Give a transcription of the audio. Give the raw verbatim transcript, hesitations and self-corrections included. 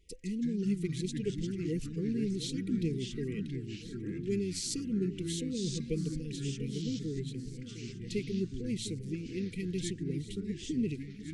Animal life existed upon the Earth only in the secondary period, when a sediment of soil had been deposited by the rivers and taken the place of the incandescent rocks of the primitive.